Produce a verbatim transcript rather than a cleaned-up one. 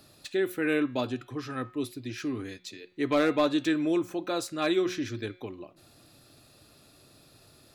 আজকের federal budget ঘোষণার প্রস্তুতি শুরু হয়েছে। এবারের বাজেটের মূল ফোকাস নারী ও শিশুদের কল্যাণ।